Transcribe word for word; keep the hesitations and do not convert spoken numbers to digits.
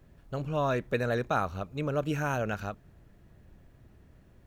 น้องพลอยเป็นอะไรหรือเปล่าครับนี่มันรอบที่ห้าแล้วนะครับ